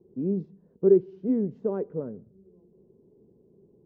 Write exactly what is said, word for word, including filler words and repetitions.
but a huge cyclone.